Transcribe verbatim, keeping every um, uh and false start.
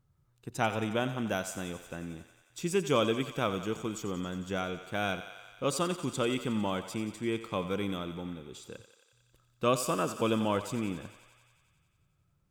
که تقریبا هم دست نیافتنیه. چیز جالبی که توجه خودش رو به من جلب کرد داستان کوتاهی که مارتین توی کاور این آلبوم نوشته. داستان از قول مارتین اینه: